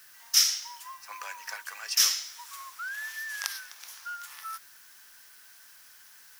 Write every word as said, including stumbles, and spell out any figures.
선반이 깔끔하죠?